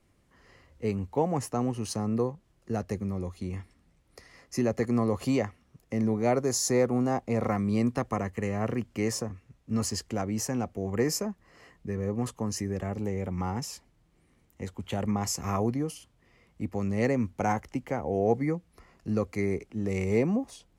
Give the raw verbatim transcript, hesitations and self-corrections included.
en cómo estamos usando la tecnología. Si la tecnología, en lugar de ser una herramienta para crear riqueza, nos esclaviza en la pobreza, debemos considerar leer más, escuchar más audios y poner en práctica, obvio, lo que leemos